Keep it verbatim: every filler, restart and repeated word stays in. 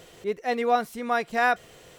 Did anyone see my cap?